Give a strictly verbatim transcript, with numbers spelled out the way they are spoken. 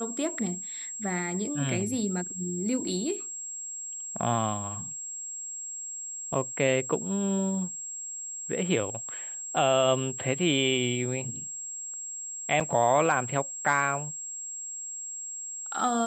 giao tiếp này và những cái Ừ. gì mà cần lưu ý ấy. Ờ, ok, cũng dễ hiểu. Ờ, thế thì em có làm theo ca không? Ờ,